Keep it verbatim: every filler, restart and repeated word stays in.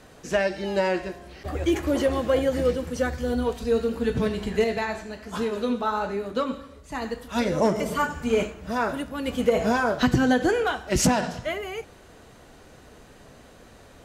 Güzel günlerdi. İlk kocama bayılıyordum, kucaklarına oturuyordum kulüp on ikide. Ben sana kızıyordum, bağırıyordum. Sen de tutuyordun Esat diye. Ha. Kulüp on ikide. Ha. Hatırladın mı? Esat. Evet.